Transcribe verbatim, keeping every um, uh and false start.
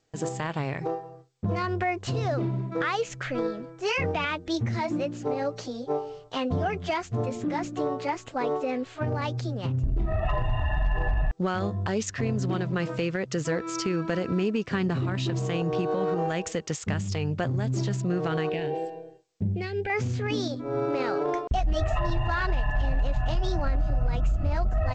as a satire. Number two, ice cream. They're bad because it's milky, and you're just disgusting just like them for liking it. Well, ice cream's one of my favorite desserts too, but it may be kinda harsh of saying people who likes it disgusting, but let's just move on, I guess. Number three, milk. It makes me vomit, and if anyone who likes milk